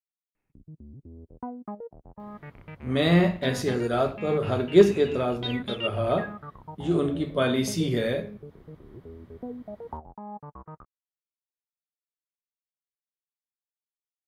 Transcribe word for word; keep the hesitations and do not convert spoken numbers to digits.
मैं ऐसे हजरात पर हरगिज़ एतराज़ नहीं कर रहा, ये उनकी पॉलिसी है।